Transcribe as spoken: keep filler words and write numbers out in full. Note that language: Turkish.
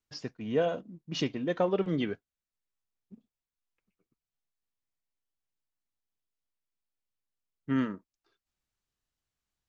kıyıya bir şekilde kalırım gibi. Hmm.